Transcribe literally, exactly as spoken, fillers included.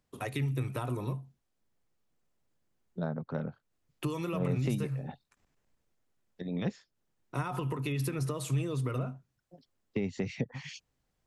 hay que intentarlo, ¿no? Claro, claro. ¿Tú dónde lo Eh, sí, aprendiste? eh, ¿el inglés? Ah, pues porque viste en Estados Unidos, ¿verdad? Sí, sí.